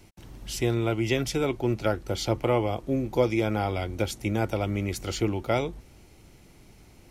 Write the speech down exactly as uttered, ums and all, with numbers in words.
Si en la vigència del contracte s'aprova un codi anàleg destinat a l'administració local,